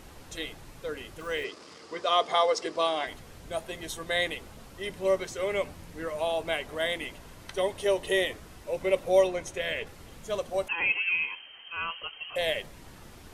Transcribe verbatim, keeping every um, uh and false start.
nineteen thirty-three. With our powers combined, nothing is remaining. E pluribus unum, we are all mad grinding. Don't kill kin. Open a portal instead. Teleport head.